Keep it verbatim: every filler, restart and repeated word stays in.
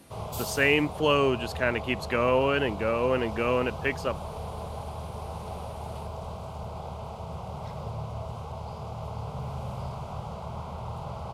the same flow just kind of keeps going and going and going. It picks up.